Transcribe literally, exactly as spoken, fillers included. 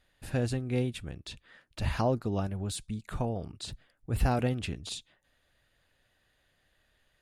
of his engagement to Helgoland was becalmed, without engines.